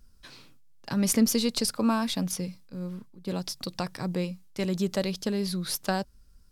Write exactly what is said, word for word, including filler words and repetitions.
A myslím si, že Česko má šanci uh, udělat to tak, aby ty lidi tady chtěli zůstat.